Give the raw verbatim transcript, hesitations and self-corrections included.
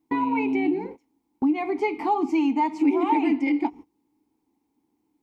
No, we didn't. We never did cozy. That's we right. We never did cozy.